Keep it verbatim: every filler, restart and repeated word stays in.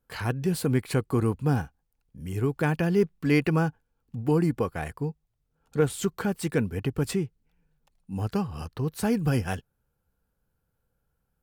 खाद्य समीक्षकको रूपमा, मेरो काँटाले प्लेटमा बढी पकाएको र सुक्खा चिकन भेटेपछि म त हतोत्साहित भइहालेँ।